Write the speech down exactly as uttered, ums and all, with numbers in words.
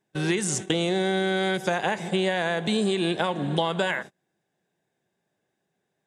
رزق فأحيا به الأرض بعد